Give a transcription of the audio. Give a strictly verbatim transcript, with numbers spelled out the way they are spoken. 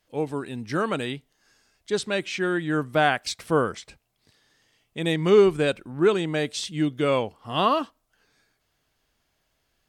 over in Germany, just make sure you're vaxxed first. In a move that really makes you go, huh?